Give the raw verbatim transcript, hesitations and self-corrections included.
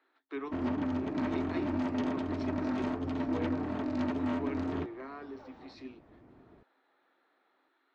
pero hay, hay los que sientes que es muy fuerte, muy fuerte, legal, es difícil